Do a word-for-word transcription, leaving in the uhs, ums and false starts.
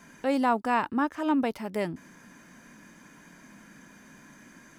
ओइ लावगा, मा खालामबाय थादों?